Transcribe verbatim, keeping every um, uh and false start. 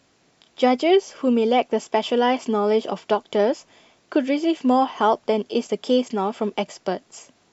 judges who may lack the specialised knowledge of doctors could receive more help than is the case now from experts